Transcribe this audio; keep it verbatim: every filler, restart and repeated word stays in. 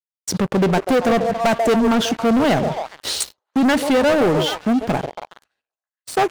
para poder bater, eu tava batendo, machucando ela. Fui na feira hoje, comprar. Só